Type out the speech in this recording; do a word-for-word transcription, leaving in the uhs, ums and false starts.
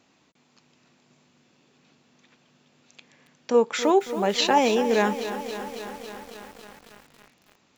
ток шоу большая игра